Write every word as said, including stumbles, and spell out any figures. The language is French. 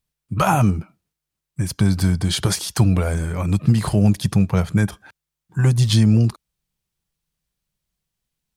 Bam! Une espèce de, de, je sais pas ce qui tombe là, un autre micro-ondes qui tombe par la fenêtre. Le D J monte.